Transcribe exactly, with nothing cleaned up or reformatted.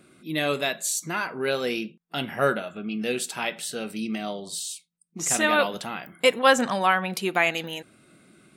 you know, that's not really unheard of. I mean, those types of emails kind of so got all the time. It wasn't alarming to you by any means.